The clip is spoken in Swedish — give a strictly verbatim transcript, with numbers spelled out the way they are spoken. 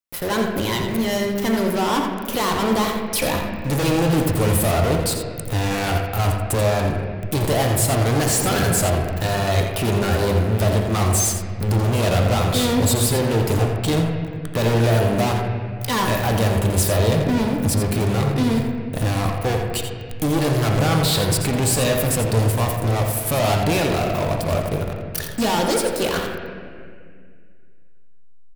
förväntningar. Jag kan nog vara krävande, tror jag. Du var inne lite på det förut. Eh, att eh, inte ensam, men nästan ensam eh, kvinna i en väldigt mansdominerad bransch. Mm. Och så ser det ut i hockeyn, där det är den enda ja. eh, agenten i Sverige mm. som är kvinna. Mm. Eh, och i den här branschen, skulle du säga faktiskt att du har fått några fördelar av att vara kvinna? Ja, det tycker jag.